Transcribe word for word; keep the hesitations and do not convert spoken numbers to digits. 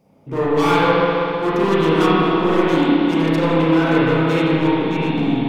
dow mayo hotoji hamɓe koɗi ina tawni maare dongeji makko ɗiɗi ɗi